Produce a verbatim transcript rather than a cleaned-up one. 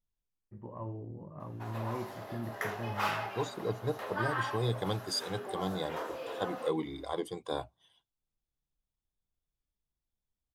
او او نوعيه افلام بتحبها يعني؟ بص، الالفينات قبلها بشويه كمان، تسعينات كمان، يعني كنت حابب قوي، عارف انت،